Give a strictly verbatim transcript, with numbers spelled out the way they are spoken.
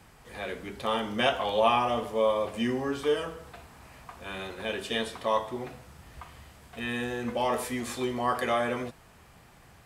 Had a good time, met a lot of uh, viewers there and had a chance to talk to them, and bought a few flea market items.